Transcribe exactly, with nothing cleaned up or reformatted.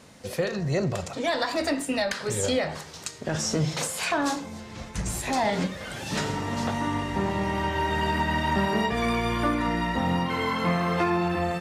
الفعل ديال بدر. يلا حنا تنتسناوك وسيا. ميرسي. الصحة. الصحة.